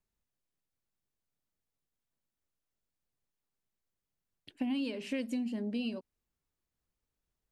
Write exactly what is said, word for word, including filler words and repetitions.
反正也是精神病有。